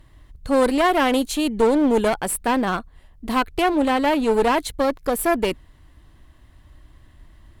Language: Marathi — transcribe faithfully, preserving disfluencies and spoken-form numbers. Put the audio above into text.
थोरल्या राणीची दोन मुलं असताना धाकट्या मुलाला युवराजपद कसं देत